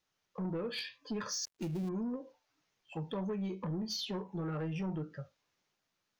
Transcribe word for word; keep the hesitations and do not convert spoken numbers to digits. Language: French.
Ambosh, Thyrse et Bénigne sont envoyés en mission dans la région d'Otha.